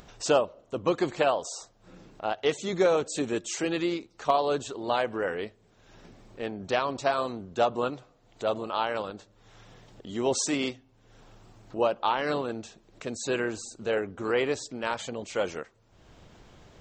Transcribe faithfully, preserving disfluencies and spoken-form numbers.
So, the Book of Kells. Uh, if you go to the Trinity College Library in downtown Dublin, Dublin, Ireland, you will see what Ireland considers their greatest national treasure.